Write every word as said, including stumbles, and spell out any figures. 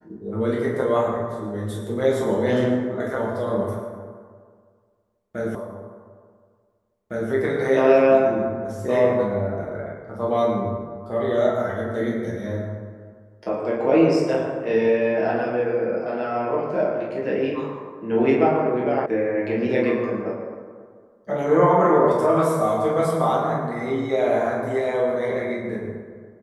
انا بقول لك انت لوحدك في من ستمية سبعمية هتاكل امم. اكله محترمه. فالف- فالفكره ان هي مش اه. كتير، بس هي ك... اه. كطبعا قريه لا جامده جدا يعني. طب ده كويس ده. آه انا ب... انا رحت قبل كده ايه، نويبع. نويبع آه، جميلة جدا بقى. انا يوم عمري ما رحتها، بس على طول بسمع عنها ان هي هاديه ورايقه جدا.